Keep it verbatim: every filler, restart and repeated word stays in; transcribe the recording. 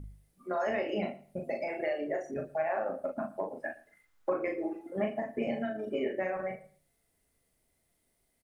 no deberían. En realidad, si los fuera doctor tampoco, o sea, porque tú me estás pidiendo a mí que yo te haga un